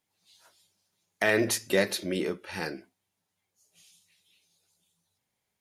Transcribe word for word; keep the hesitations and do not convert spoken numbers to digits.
And get me a pen.